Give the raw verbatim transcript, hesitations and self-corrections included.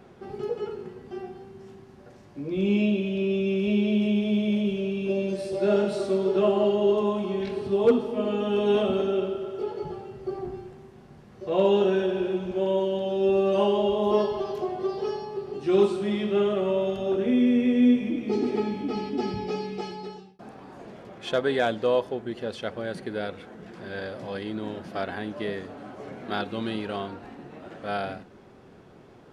نیست در سودای زلفت خار ما جز بیقراری. شب یلدا خب یکی از شب‌هایی است که در آیین و فرهنگ مردم ایران و